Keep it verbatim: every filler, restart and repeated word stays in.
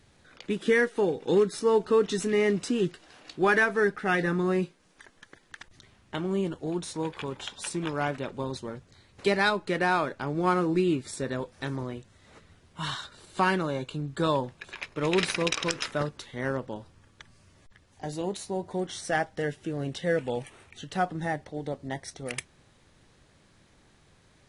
Be careful, old slow coach is an antique. Whatever, cried Emily. Emily and old slow coach soon arrived at Wellsworth. Get out, get out, I want to leave, said Emily. Ah, finally I can go. But old slow coach felt terrible. As old slow coach sat there feeling terrible, Sir Topham Hatt pulled up next to her.